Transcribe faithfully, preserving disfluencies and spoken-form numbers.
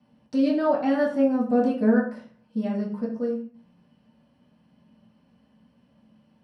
Do you know anything of Buddy Girk? He added quickly.